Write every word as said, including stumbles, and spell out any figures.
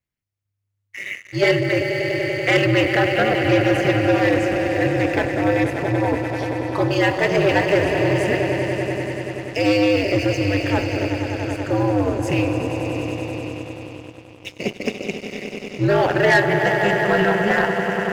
Y el me el mecato no viene siendo eso, el mecato es como comida callejera que es dulce. Eh, eso es un mecato, es como, sí. No, realmente aquí en Colombia